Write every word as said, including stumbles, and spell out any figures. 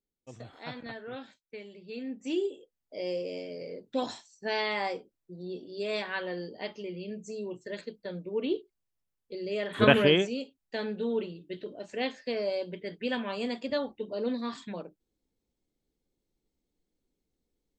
فانا رحت الهندي. آه، تحفه. ي- يا على الاكل الهندي والفراخ التندوري اللي هي فراخ الحمرا ايه؟ دي تندوري، بتبقى فراخ آه، بتتبيله معينه كده وبتبقى لونها احمر.